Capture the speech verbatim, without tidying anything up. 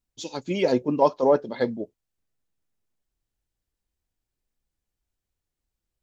صحى فيه هيكون ده اكتر وقت بحبه.